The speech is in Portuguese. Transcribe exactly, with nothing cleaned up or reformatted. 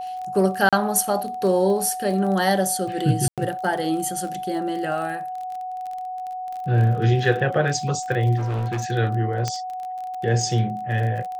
colocar umas fotos toscas e não era sobre, sobre aparência, sobre quem é melhor. É, hoje em dia até aparece umas trends, eu não sei se você já viu essa. E é assim, é,